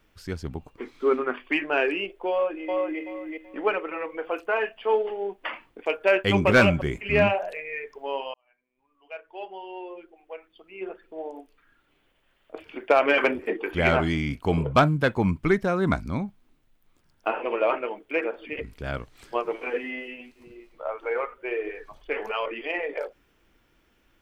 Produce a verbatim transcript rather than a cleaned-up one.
sí, hace poco. Estuve en una firma de discos y, y, y bueno, pero me faltaba el show, me faltaba el show en para grande. La familia, ¿Mm? eh, como en un lugar cómodo, con buen sonido, así como... Estaba medio pendiente. Claro, y con banda completa además, ¿no? Ah, no, con la banda completa, sí. Claro. Vamos a tocar ahí alrededor de, no sé, una hora y media.